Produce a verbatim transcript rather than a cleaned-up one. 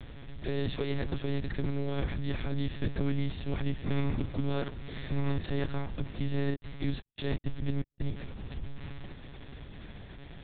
شوية شوية كم في حديث كوليس وحديث الكبار سيقع ابتلاء يشاهد بالمثل